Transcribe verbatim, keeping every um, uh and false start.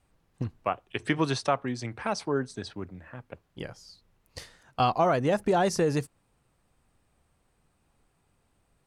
Hmm. But if people just stop reusing passwords, this wouldn't happen. Yes. Uh, all right. The F B I says if